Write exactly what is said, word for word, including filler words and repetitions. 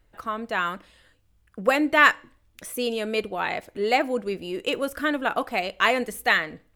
calm down. When that senior midwife leveled with you, it was kind of like, okay, I understand.